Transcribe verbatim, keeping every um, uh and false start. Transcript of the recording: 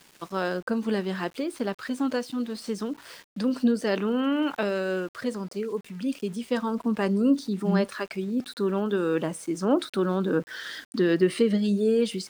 Alors, heu, comme vous l'avez rappelé, c'est la présentation de saison. Donc nous allons, heu, présenter au public les différentes compagnies qui vont Mmh. être accueillies tout au long de la saison, tout au long de de de février jusqu'à